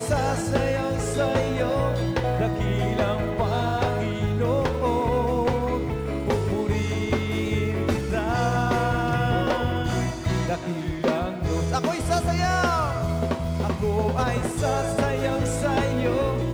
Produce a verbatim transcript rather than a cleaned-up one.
Sasayaw sa'yo, dakilang Panginoon, pupurihin kita, dakilang Diyos. Ako'y sasayaw, ako ay sasayaw sa'yo,